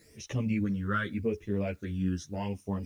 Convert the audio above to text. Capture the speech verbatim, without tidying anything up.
just come to you when you write. You both periodically use long form